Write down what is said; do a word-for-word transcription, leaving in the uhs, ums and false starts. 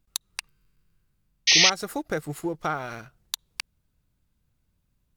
Kumasefo pɛ fufuo paa.